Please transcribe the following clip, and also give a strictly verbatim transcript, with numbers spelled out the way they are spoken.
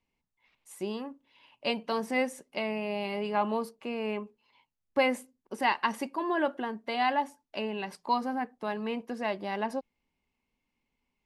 ¿sí? Entonces, eh, digamos que, pues, o sea, así como lo plantea las, en las cosas actualmente, o sea, ya la